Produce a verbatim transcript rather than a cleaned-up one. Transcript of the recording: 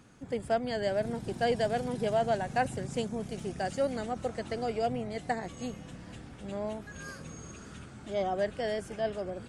Esta infamia de habernos quitado y de habernos llevado a la cárcel sin justificación, nada más porque tengo yo a mis nietas aquí. No, y a ver qué decir algo, ¿verdad?